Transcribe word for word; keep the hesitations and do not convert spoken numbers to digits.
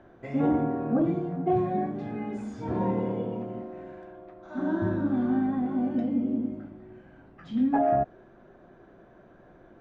And we better say I do.